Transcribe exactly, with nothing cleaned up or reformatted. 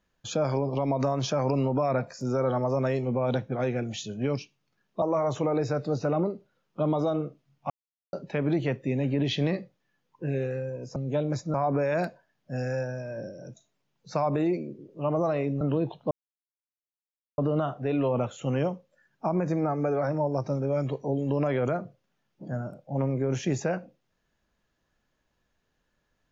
Şehrun Ramazan, şehrun mübarek. Sizlere Ramazan ayı mübarek bir ay gelmiştir diyor. Allah Resulü Aleyhisselatü Vesselam'ın Ramazan ayını tebrik ettiğine, girişini e, gelmesini sahabeye e, sahabeyi Ramazan ayından dolayı kutladığına delil olarak sunuyor. Ahmet İbn Hanbel Rahimahullah'tan rivayet olunduğuna göre, yani onun görüşü ise